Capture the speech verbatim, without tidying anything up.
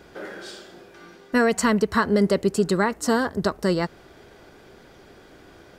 Maritime Department Deputy Director Doctor Yak